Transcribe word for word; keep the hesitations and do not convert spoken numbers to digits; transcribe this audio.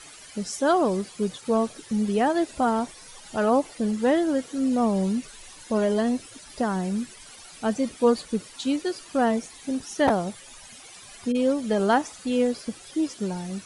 The souls which walk in the other path are often very little known for a length of time, as it was with Jesus Christ Himself, till the last years of His life.